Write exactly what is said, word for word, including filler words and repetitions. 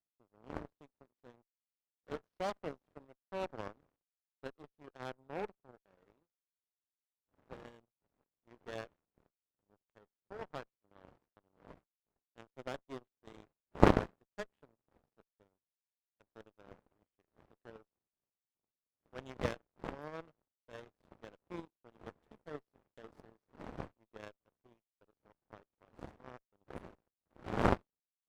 immune sequencing, it suffers from the problem that if you add multiple A's, then you get, in this case, four hydrogen ions coming off, and so that gives the uh, detection system a bit of an issue, because when you get one base, you get a peak. When you get two bases, bases, you get a peak, but it's not quite quite smart. When you get